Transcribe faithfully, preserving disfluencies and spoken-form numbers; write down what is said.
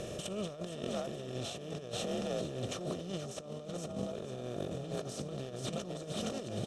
Biliyorsunuz hani, hani şeyde, şeyde çok iyi insanların e, bir kısmı diyelim ki çok zeki değil.